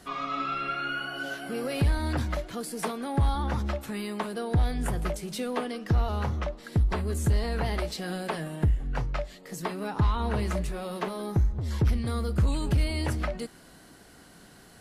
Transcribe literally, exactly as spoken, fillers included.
We were young, posters on the wall, praying we're the ones that the teacher wouldn't call. We would stare at each other, cause we were always in trouble. And all the cool kids did